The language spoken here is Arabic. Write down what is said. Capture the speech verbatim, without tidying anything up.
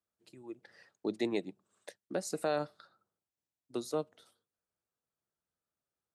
وال- والدنيا دي. بس ف بالظبط.